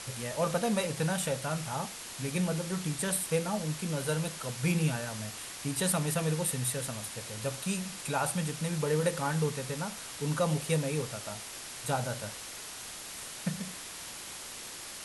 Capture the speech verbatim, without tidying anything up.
ये और पता है मैं इतना शैतान था, लेकिन मतलब जो टीचर्स थे ना उनकी नज़र में कभी नहीं आया मैं। टीचर्स हमेशा मेरे को सिंसियर समझते थे, जबकि क्लास में जितने भी बड़े बड़े कांड होते थे ना उनका मुखिया मैं ही होता था ज़्यादातर।